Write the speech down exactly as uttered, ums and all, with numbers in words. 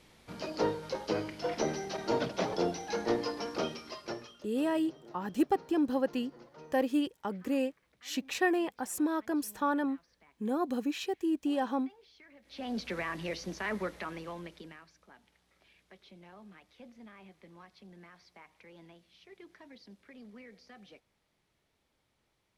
ए ऐ आधिपत्यं भवति तर्हि अग्रे शिक्षणे अस्माकं स्थानं न भविष्यतीति अहं